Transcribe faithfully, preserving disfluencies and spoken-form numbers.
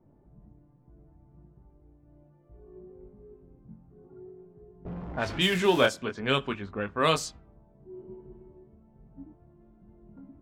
As per usual, they're splitting up, which is great for us.